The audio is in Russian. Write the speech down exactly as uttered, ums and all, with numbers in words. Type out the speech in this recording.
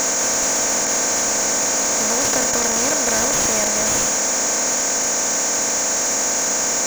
Бустер турнир Brawl Сервис.